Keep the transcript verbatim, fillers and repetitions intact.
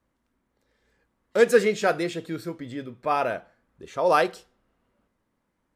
Antes a gente já deixa aqui o seu pedido para deixar o like,